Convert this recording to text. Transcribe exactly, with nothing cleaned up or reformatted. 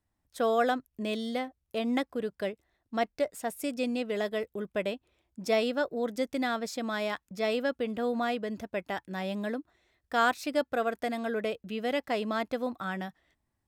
ചോളം, നെല്ല്, എണ്ണക്കുരുക്കൾ, മറ്റ് സസ്യജന്യവിളകൾ ഉൾപ്പെടെ ജൈവ ഊർജ്ജത്തിനാവശ്യമായ ജൈവപിണ്ഡവുമായി ബന്ധപ്പെട്ട നയങ്ങളും കാർഷിക പ്രവർത്തനങ്ങളുടെ വിവര കൈമാറ്റവും ആണ്